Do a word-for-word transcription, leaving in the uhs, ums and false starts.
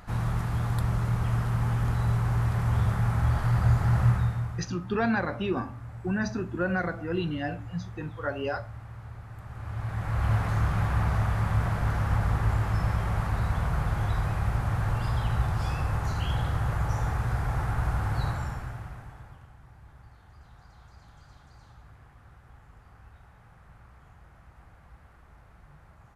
Estructura narrativa. Una estructura narrativa lineal en su temporalidad